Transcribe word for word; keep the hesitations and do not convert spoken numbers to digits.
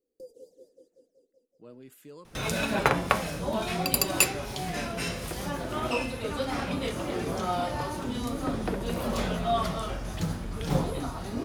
When we feel it.